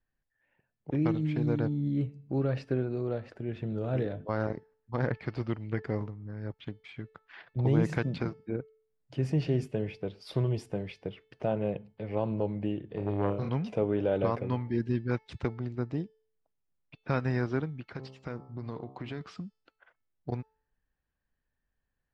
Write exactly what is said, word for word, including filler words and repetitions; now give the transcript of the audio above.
O tarz bir şeyler yap. Iy, uğraştırır da uğraştırır şimdi var ya. Baya baya kötü durumda kaldım ya. Yapacak bir şey yok. Ne Kolaya ist- kaçacağız diye. Kesin şey istemiştir. Sunum istemiştir. Bir tane random bir edebiyat Sunum kitabıyla alakalı. random bir edebiyat kitabıyla değil. Bir tane yazarın birkaç kitabını okuyacaksın.